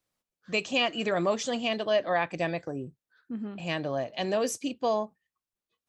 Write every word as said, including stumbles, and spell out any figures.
they can't either emotionally handle it or academically mm-hmm. handle it. And those people